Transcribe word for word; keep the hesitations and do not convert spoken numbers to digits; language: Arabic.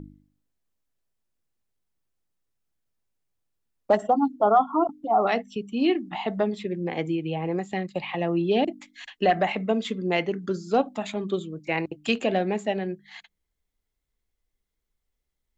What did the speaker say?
بس انا الصراحه في اوقات كتير بحب امشي بالمقادير، يعني مثلا في الحلويات لا بحب امشي بالمقادير بالظبط عشان تظبط. يعني الكيكه لو مثلا